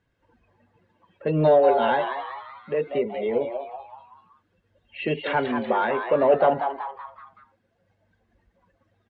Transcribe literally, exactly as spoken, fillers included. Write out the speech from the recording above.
phải ngồi lại để tìm hiểu sự thành bại của nội tâm.